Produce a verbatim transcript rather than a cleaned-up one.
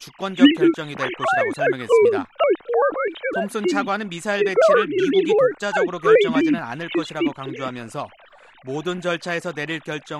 주권적 결정이 될 것이라고 설명했습니다. 톰슨 차관은 미사일 배치를 미국이 독자적으로 결정하지는 않을 것이라고 강조하면서 모든 절차에서 내릴 결정